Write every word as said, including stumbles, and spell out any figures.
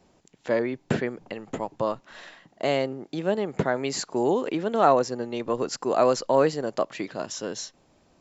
very prim and proper. And even in primary school, even though I was in a neighborhood school, I was always in the top three classes.